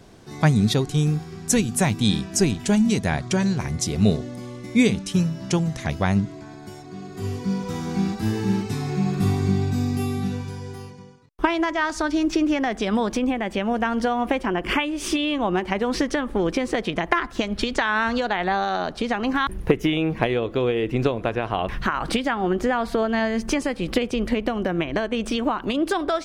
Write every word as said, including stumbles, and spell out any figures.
欢迎收听最在地最专业的专栏节目《乐听中台湾》。欢迎大家收听今天的节目。今天的节目当中非常的开心，我们台中市政府建设局的大田局长又来了。局长您好。佩金还有各位听众大家好。好，局长，我们知道说呢，建设局最近推动的美乐地计划，民众都